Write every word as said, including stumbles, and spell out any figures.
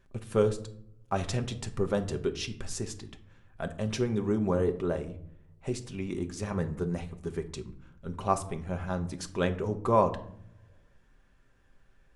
At first I attempted to prevent her, but she persisted, and entering the room where it lay, hastily examined the neck of the victim, and clasping her hands exclaimed, "Oh God!"